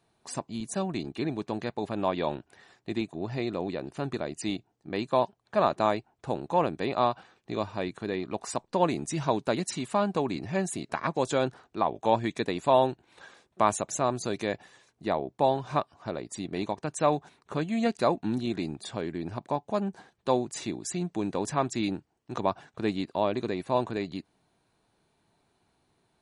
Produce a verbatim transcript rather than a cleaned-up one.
十二週年紀念活動嘅部分內容。呢啲古希魯人分別嚟自美國、加拿大同哥倫比亞。呢個係佢哋六十多年之後第一次返到年輕時打過仗、流過血嘅地方。八十三歲嘅尤邦克係嚟自美國德州，佢於一九五二年隨聯合國軍到朝鮮半島參戰。咁佢話佢哋熱愛呢個地方，佢哋熱